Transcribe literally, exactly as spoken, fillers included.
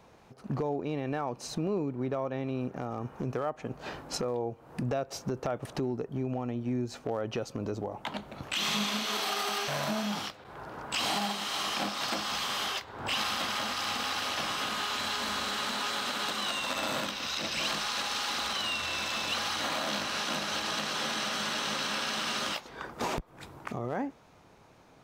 go in and out smooth without any um, interruption. So that's the type of tool that you want to use for adjustment as well. All right.